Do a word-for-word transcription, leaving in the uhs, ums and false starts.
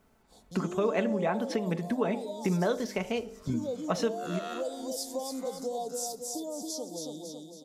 Du kan prøve alle mulige andre ting, men det duer ikke. Det er mad, det skal have. Mm. Og så